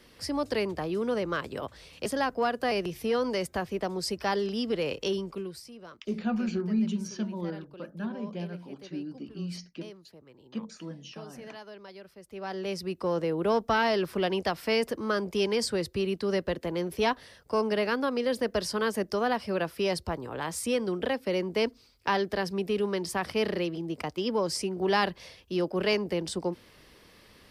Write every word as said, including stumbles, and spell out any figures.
próximo treinta y uno de mayo. Es la cuarta edición de esta cita musical libre e inclusiva. It covers a region similar but not identical to the East Gippsland Shire. Considerado el mayor festival lésbico de Europa, el Fulanita Fest mantiene su espíritu de pertenencia, congregando a miles de personas de toda la geografía española, siendo un referente al transmitir un mensaje reivindicativo, singular y ocurrente en su